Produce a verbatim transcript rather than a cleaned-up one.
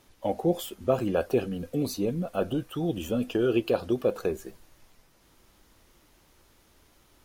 En course, Barilla termine onzième à deux tours du vainqueur Riccardo Patrese.